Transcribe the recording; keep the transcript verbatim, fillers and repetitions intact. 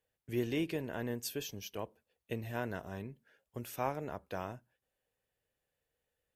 Wir legen einen Zwischenstopp in Herne ein und fahren ab da